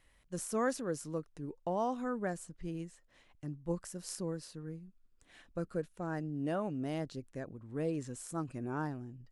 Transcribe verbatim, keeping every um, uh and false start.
The sorceress looked through all her recipes and books of sorcery, but could find no magic that would raise a sunken island.